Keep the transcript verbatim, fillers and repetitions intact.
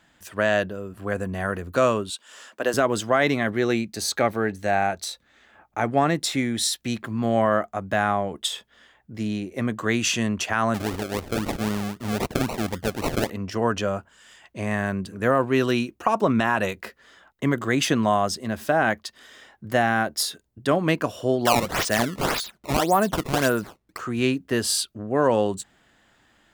thread of where the narrative goes. But as I was writing, I really discovered that I wanted to speak more about the immigration challenges that we're facing in this country, particularly in Georgia. And there are really problematic immigration laws in effect that don't make a whole lot of sense. And I wanted to kind of create this world